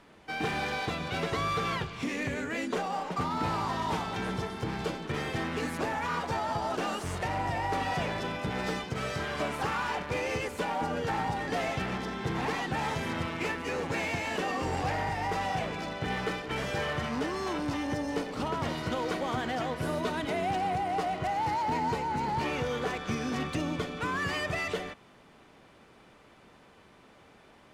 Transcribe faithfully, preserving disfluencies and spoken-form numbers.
Here in your arms is where I wanna stay, 'cause I'd be so lonely and lost if you went away. Ooh, 'cause no one else, no one else can make me feel like you do, baby.